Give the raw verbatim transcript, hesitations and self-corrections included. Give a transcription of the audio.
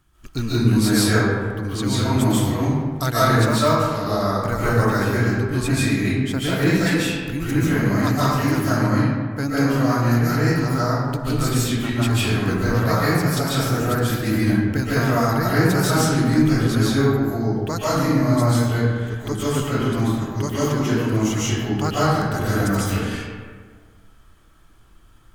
în Dumnezeu. Dumnezeu nostru a realizat la prevederile Dumnezeirii și a venit aici, prin noi, a venit la noi, pentru a ne realiza după disciplina cerului, pentru a realiza această dragoste divină, pentru a realiza această iubire de Dumnezeu cu toate inima noastre, cu tot sufletul nostru, cu tot cugetul nostru și cu toate puterea noastră.